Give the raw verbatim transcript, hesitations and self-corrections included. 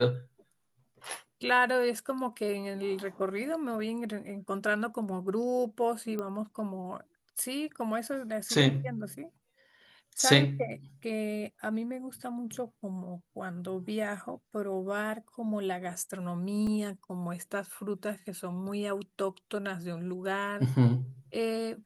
Claro, es como que en el recorrido me voy en- encontrando como grupos y vamos como, sí, como eso, así lo Sí, entiendo, ¿sí? Sabes sí, que, que a mí me gusta mucho como cuando viajo probar como la gastronomía, como estas frutas que son muy autóctonas de un lugar. ujú, Eh,